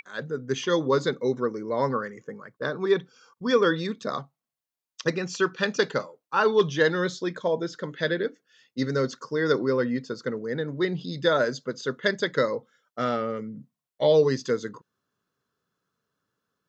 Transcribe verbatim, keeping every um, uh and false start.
the, the show wasn't overly long or anything like that. And we had Wheeler Yuta against Serpentico. I will generously call this competitive, even though it's clear that Wheeler Yuta is going to win. And when he does, but Serpentico um, always does a